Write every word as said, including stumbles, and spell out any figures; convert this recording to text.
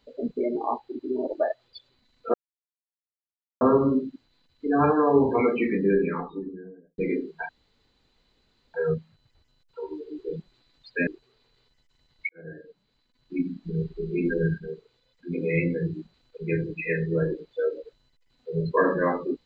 I think being off thinking a little bit. Um, you know, I don't know how much you can do in the off season. I think it's I don't know if you can spend try to lead the leader in the game and, and give them a chance to let it. So, so as far as the off season.